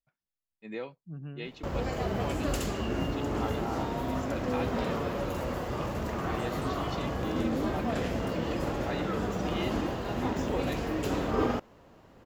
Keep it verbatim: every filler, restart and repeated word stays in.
Entendeu? Uhum. E aí, tipo assim, aí a gente tinha que ir, aí eu, né?